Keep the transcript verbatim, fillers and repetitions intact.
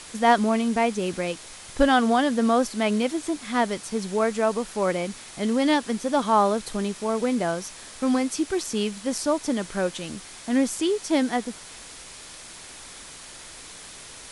That morning by daybreak, put on one of the most magnificent habits his wardrobe afforded, and went up into the hall of twenty-four windows, from whence he perceived the Sultan approaching, and received him at the